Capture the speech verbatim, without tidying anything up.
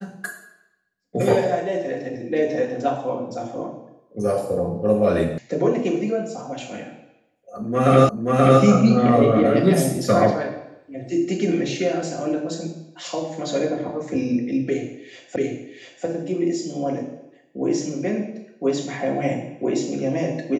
لا وفوق. لا لا ثلاثة لا ثلاثة زعفران زعفران. زعفران، برافو عليك. طب بقول لك ايه، ما تيجي بقى نصعبها شويه. ما ما ما تيجي يعني يعني يعني يعني اسمعي صعب. اسمعي يعني ت- تيجي نمشيها مثلا، اقول لك مثلا حرف مثلا، وليكن حرف ال ب ف فانت تجيب لي اسم ولد واسم بنت واسم حيوان واسم جماد